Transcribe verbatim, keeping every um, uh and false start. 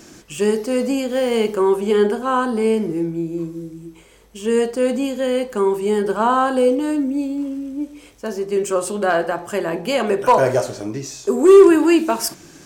Je te dirai quand viendra l'ennemi. Je te dirai quand viendra l'ennemi. Ça, c'était une chanson d'après la guerre, mais pas... Après la guerre soixante-dix. Oui, oui, oui, parce que...